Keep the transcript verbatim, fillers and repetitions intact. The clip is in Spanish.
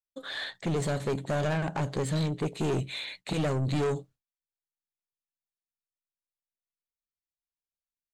que les afectara a toda esa gente que, que la hundió.